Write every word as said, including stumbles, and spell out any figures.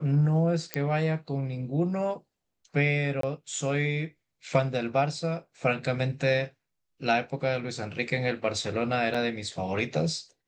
No es que vaya con ninguno, pero soy fan del Barça. Francamente, la época de Luis Enrique en el Barcelona era de mis favoritas.